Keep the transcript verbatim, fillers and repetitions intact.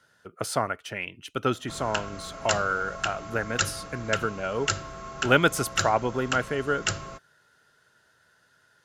a sonic change. But those two songs are uh, Limits and Never Know. Limits is probably my favorite.